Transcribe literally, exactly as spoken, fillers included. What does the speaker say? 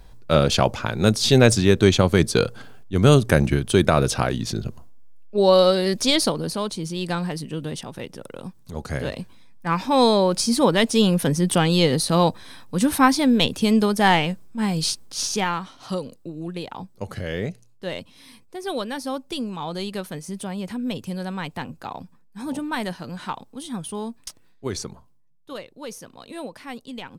呃小盘，那现在直接对消费者有没有感觉最大的差异是什么？我接手的时候，其实一刚开始就对消费者了。OK， 对。然后，其实我在经营粉丝专页的时候，我就发现每天都在卖虾，很无聊。OK， 对。但是我那时候定毛的一个粉丝专页，他每天都在卖蛋糕，然后就卖得很好。我就想说，为什么？对，为什么？因为我看一两